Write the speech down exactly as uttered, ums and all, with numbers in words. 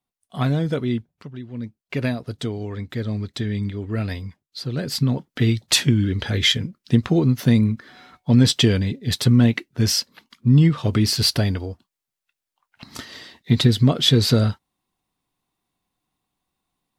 I know that we probably want to get out the door and get on with doing your running, so let's not be too impatient. The important thing on this journey is to make this new hobby sustainable. It is much as a